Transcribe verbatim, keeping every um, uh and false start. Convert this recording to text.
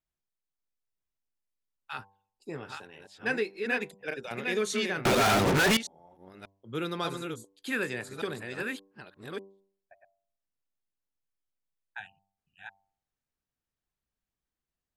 あ、来てましたね。なんで、え、なんで来てたかというと、あの、エド・シーランが、ブルーノ・マーズのルーム、来てたじゃないですか、去年ね。はい。